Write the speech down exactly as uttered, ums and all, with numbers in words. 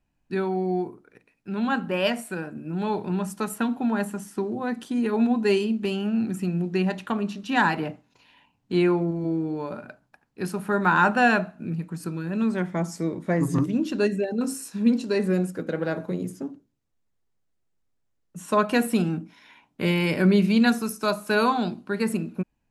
Eu, numa dessa, numa uma situação como essa sua, que eu mudei bem, assim, mudei radicalmente de área. Eu, eu sou formada em recursos humanos, já faço, faz Uhum. vinte e dois anos, vinte e dois anos que eu trabalhava com isso. Só que, assim, é, eu me vi nessa situação, porque, assim,